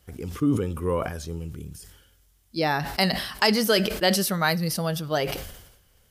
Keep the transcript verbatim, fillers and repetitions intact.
like improve and grow as human beings. Yeah. And I just like, that just reminds me so much of like